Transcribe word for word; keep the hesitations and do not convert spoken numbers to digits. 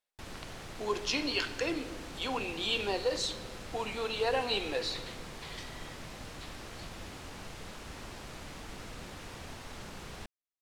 Urǧin yeqqim yiwen n yimalas ur yuri ara yemma-s.